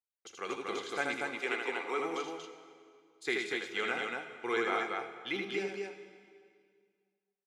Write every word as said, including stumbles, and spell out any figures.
Los productos están y funcionan como nuevos. Se inspecciona, prueba, limpia